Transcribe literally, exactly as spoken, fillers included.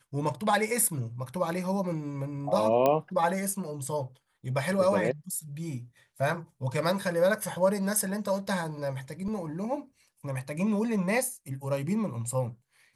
ومكتوب عليه اسمه، مكتوب عليه هو من من ظهره اه مكتوب عليه اسمه قمصان. يبقى حلو قوي، تمام. هيتبسط بيه. فاهم؟ وكمان خلي بالك في حوار الناس اللي انت قلت هن محتاجين نقول لهم، احنا محتاجين نقول للناس القريبين من قمصان.